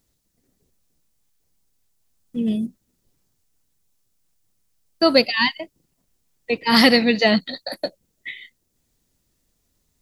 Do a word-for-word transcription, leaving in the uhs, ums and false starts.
हम्म। तो बेकार है। बेकार है फिर जाना।